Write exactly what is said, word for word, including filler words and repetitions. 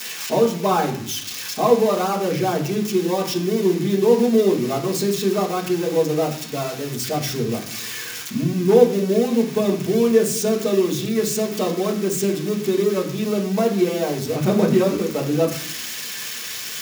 Olha os bairros. Alvorada, Jardim, Tinote, Murumbi, Novo Mundo. Lá não sei se vocês lavaram aquele negócio da, da, dos cachorros lá. Novo Mundo, Pampulha, Santa Luzia, Santa Mônica, Santos Pereira, Vila Mariés. A Mariana, tá ligado?